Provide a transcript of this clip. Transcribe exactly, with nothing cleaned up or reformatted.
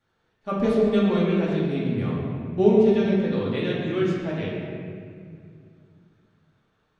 협회 송년 모임을 가질 계획이며 보험재정협회도 내년 일월 십팔일